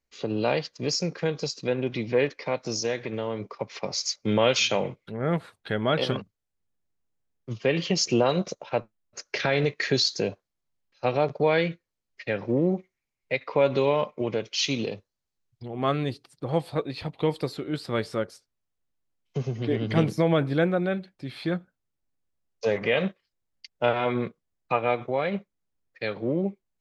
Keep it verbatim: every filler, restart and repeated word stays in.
vielleicht wissen könntest, wenn du die Weltkarte sehr genau im Kopf hast. Mal schauen. Ja, okay, mal Ähm, schauen. welches Land hat keine Küste? Paraguay, Peru, Ecuador oder Chile? Oh Mann, ich hoffe, ich habe gehofft, dass du Österreich sagst. Ge- Kannst du nochmal die Länder nennen? Die vier? Sehr gern. Ähm, Paraguay, Peru,